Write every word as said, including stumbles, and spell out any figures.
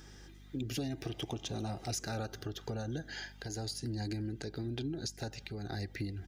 ብዙ አይነት ፕሮቶኮሎች አለ አስከ አራት ፕሮቶኮል አለ ከዛ ውስጥ እኛ ጋር የምንጠቀመው ምንድነው ስታቲክ የሆነ አይፒ ነው